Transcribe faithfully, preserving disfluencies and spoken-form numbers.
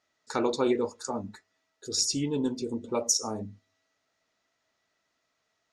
Carlotta jedoch krank, Christine nimmt ihren Platz ein.